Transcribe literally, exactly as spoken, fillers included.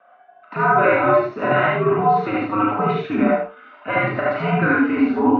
Cabaret hosts an annual festival in Equestria and a tango festival